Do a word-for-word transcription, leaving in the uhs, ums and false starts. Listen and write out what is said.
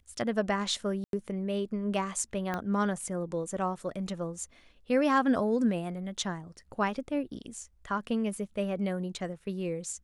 Instead of a bashful youth and maiden gasping out monosyllables at awful intervals, here we have an old man and a child, quite at their ease, talking as if they had known each other for years.